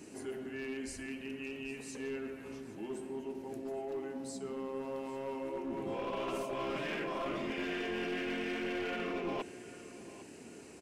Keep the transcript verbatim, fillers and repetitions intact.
Церкви соединений всех, Господу помолимся. Господи, помилуй.